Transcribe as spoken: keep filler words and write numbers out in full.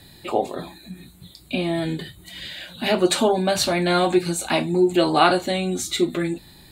over. And I have a total mess right now because I moved a lot of things to bring